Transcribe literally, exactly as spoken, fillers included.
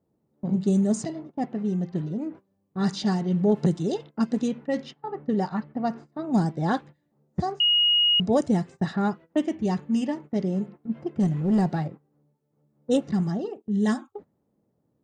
ඔහුගේ නොසලෙන කැපවීම තුළින් ආචාර්ය බෝපගේ අපගේ ප්‍රජාව තුළ අර්ථවත් සංවාදයක් සංස්බෝධයක් සහ ප්‍රගතියක් නිරන්තරයෙන් ඉදිකරනු ලබයි. ඒ තමයි ලං